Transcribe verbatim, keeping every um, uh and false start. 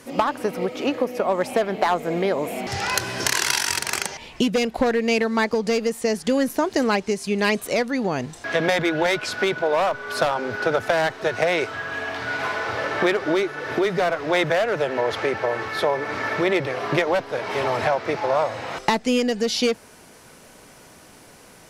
boxes, which equals to over seven thousand meals. Event coordinator Michael Davis says doing something like this unites everyone. It maybe wakes people up some to the fact that, hey, we, we, we've got it way better than most people, so we need to get with it, you know, and help people out. At the end of the shift,